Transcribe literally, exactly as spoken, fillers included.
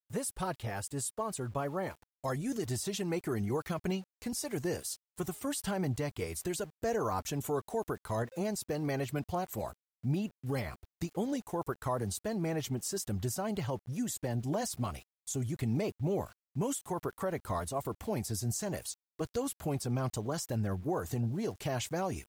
This podcast is sponsored by Ramp. Are you the decision maker in your company? Consider this. For the first time in decades, there's a better option for a corporate card and spend management platform. Meet Ramp, the only corporate card and spend management system designed to help you spend less money so you can make more. Most corporate credit cards offer points as incentives, but those points amount to less than their worth in real cash value.